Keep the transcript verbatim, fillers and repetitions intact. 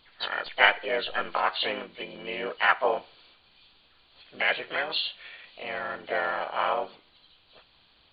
Uh, that is unboxing the new Apple Magic Mouse, and uh, I'll